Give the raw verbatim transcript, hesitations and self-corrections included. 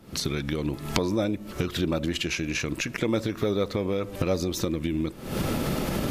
z regionu Poznań, który ma dwieście sześćdziesiąt trzy kilometry kwadratowe. Razem stanowimy